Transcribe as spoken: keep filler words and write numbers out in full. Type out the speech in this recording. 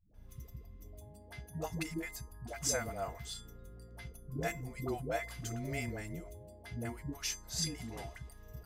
One minute, that's seven hours. Then we go back to the main menu and we push sleep mode.